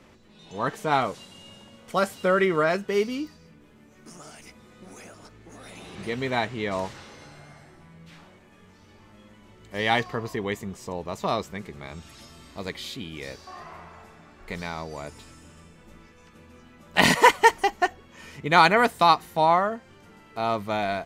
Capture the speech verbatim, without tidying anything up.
Works out. Plus thirty res, baby. Blood will rain. Give me that heal. A I is purposely wasting soul. That's what I was thinking, man. I was like, shit. Okay, now what? You know, I never thought far of uh,